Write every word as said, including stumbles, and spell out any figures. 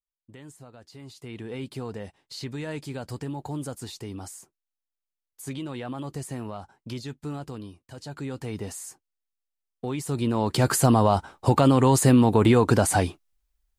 電波がチェンしている影響で渋谷駅がとても混雑しています。次の山手線はにじゅっぷんごに到着予定です。お急ぎのお客様は他の路線もご利用ください。